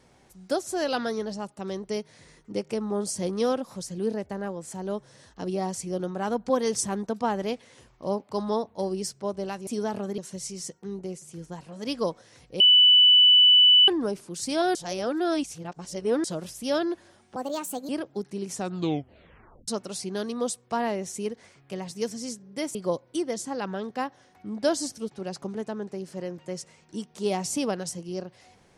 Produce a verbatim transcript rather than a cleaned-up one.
doce de la mañana exactamente, de que Monseñor José Luis Retana Gonzalo había sido nombrado por el Santo Padre o como obispo de la Ciudad Rodrigo, diócesis de Ciudad Rodrigo. Eh, no hay fusión, o sea, uno hiciera pase de una absorción, podría seguir utilizando otros sinónimos para decir que las diócesis de Vigo y de Salamanca, dos estructuras completamente diferentes y que así van a seguir